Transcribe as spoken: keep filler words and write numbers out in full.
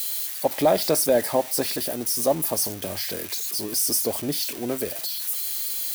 Obgleich das Werk hauptsächlich eine Zusammenfassung darstellt, so ist es doch nicht ohne Wert.